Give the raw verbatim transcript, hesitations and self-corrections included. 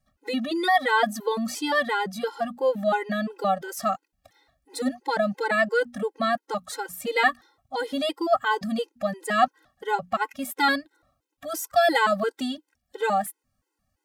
विभिन्न राजवंशीय राज्यहरूको वर्णन गर्दछ, जुन परम्परागत रूपमा तक्षशिला, अहिलेको आधुनिक पन्जाब र पाकिस्तान, पुस्कलावती र